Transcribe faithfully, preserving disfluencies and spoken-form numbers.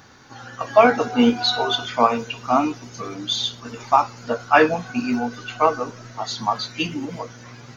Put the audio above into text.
A part of me is also trying to come to terms with the fact that I won't be able to travel as much anymore.